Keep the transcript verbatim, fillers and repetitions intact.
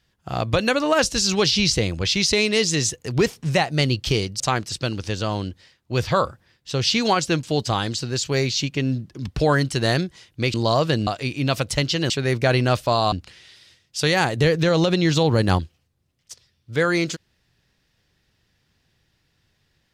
Uh, but nevertheless, this is what she's saying. What she's saying is, is with that many kids, time to spend with his own, with her. So she wants them full time, so this way she can pour into them, make love and uh, enough attention, and sure they've got enough. Uh, so yeah, they're they're eleven years old right now. Very interesting.